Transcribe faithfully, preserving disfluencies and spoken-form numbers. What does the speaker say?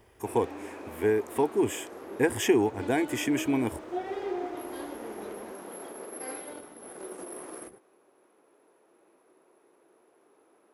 כוחות. ופורקוש, איכשהו, עדיין תשעים ושמונה אחוז.